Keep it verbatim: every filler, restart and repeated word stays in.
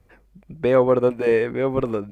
Veo por dónde, veo por dónde.